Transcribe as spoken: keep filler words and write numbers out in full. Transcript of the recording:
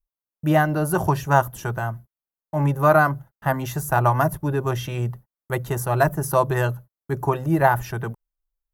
بی اندازه خوشوقت شدم. امیدوارم همیشه سلامت بوده باشید و کسالت سابق به کلی رفع شده بود.